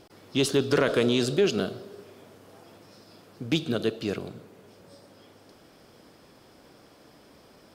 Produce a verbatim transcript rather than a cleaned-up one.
Если драка неизбежна, бить надо первым.